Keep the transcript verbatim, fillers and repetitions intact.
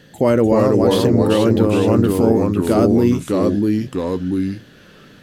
quite a while. Quite a Watched while. him Watched grow him into a wonderful, wonderful, godly, godly, godly.